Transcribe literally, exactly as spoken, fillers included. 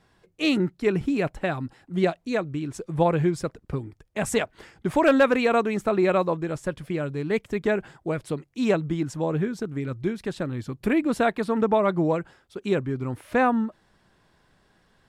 enkelhet hem via elbilsvaruhuset punkt se. Du får den levererad och installerad av deras certifierade elektriker, och eftersom Elbilsvaruhuset vill att du ska känna dig så trygg och säker som det bara går, så erbjuder de fem